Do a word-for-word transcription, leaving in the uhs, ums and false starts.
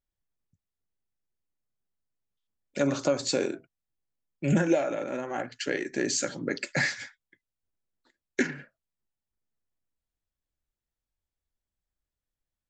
يلا اختار السؤال. لا لا لا انا معك تري تري سكنبك.